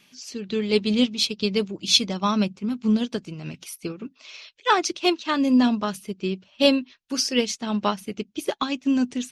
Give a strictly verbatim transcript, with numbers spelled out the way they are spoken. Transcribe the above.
sürdürülebilir bir şekilde bu işi devam ettirme, bunları da dinlemek istiyorum. Birazcık hem kendinden bahsedip hem bu süreçten bahsedip bizi aydınlatırsan